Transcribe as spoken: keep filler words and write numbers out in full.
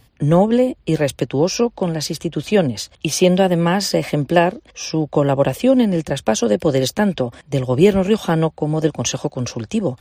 noble y respetuoso con las instituciones, y siendo además ejemplar su colaboración en el traspaso de poderes tanto del gobierno riojano como del Consejo Consultivo.